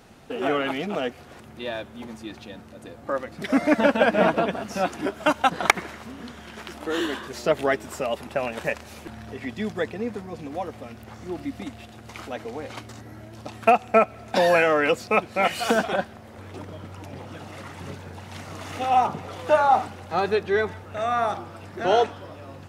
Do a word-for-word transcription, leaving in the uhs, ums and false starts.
You know what I mean? Like. Yeah, you can see his chin. That's it. Perfect. Perfect. This stuff writes itself. I'm telling you. Okay. If you do break any of the rules in the waterfront, you will be beached like a whale. Hilarious. How's it, Drew? Ah. Bold?